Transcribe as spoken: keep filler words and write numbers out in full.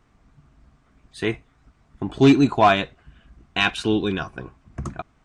See? Completely quiet. Absolutely nothing.